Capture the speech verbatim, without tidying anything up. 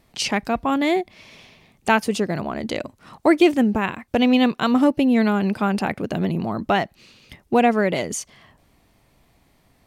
check up on it, that's what you're going to want to do. Or give them back. But I mean, I'm I'm hoping you're not in contact with them anymore, but whatever it is.